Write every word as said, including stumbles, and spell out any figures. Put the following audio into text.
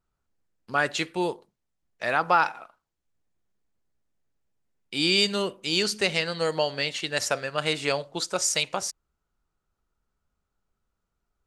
Mas, tipo, era ba... E, no... e os terrenos normalmente nessa mesma região custa cem para